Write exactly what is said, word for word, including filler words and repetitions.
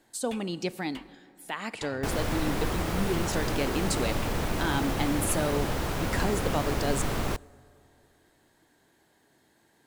so many different factors, like when you, if you really start to get into it. Um, and so because the public does